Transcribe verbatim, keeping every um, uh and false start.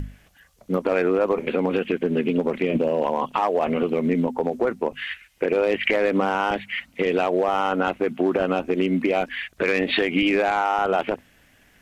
No cabe duda porque somos el setenta y cinco por ciento agua nosotros mismos como cuerpo. Pero es que además el agua nace pura, nace limpia, pero enseguida las